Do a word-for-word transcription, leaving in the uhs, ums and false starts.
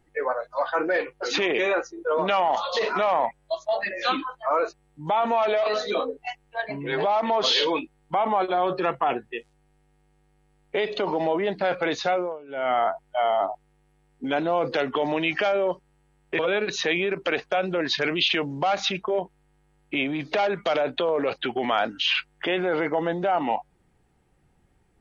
que van a trabajar menos, pero sí. no quedan sin trabajo. No, no. Ahora sí. Vamos a la vamos, vamos a la otra parte. Esto, como bien está expresado la, la, la nota, el comunicado, es poder seguir prestando el servicio básico y vital para todos los tucumanos. ¿Qué les recomendamos?